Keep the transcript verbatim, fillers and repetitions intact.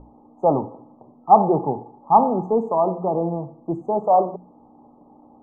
चलो अब देखो हम इसे सॉल्व करेंगे, किससे सॉल्व